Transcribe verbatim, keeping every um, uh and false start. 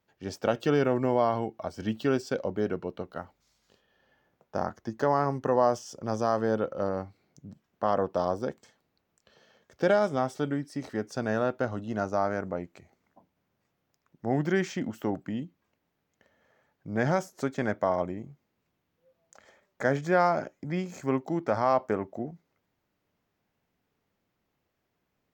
že ztratili rovnováhu a zřítili se obě do potoka. Tak, teďka mám pro vás na závěr uh, pár otázek. Která z následujících vět se nejlépe hodí na závěr bajky? Moudrejší ustoupí, nehas, co tě nepálí, každá chvilku tahá pilku,